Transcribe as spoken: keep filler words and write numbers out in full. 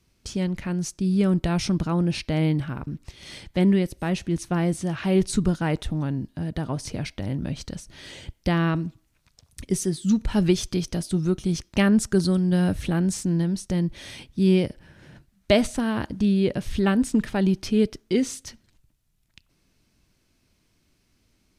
kannst, die hier und da schon braune Stellen haben. Wenn du jetzt beispielsweise Heilzubereitungen äh, daraus herstellen möchtest, da ist es super wichtig, dass du wirklich ganz gesunde Pflanzen nimmst, denn je besser die Pflanzenqualität ist,